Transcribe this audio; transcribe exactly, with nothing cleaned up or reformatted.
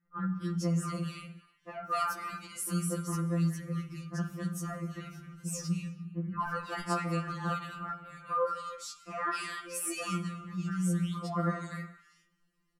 Just hanging. That's ready me to see some surprise for the good difference I live from this team. Offer my check in the lineup, no coach, and see the redesign order.